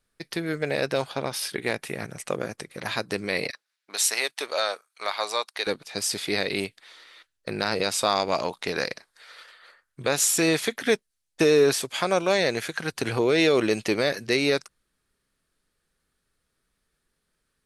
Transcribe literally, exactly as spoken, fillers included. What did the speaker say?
بتبقي بني آدم خلاص، رجعتي يعني لطبيعتك إلى حد ما يعني. بس هي بتبقى لحظات كده بتحس فيها إيه، إنها هي صعبة أو كده يعني. بس فكرة، سبحان الله يعني، فكرة الهوية والانتماء ديت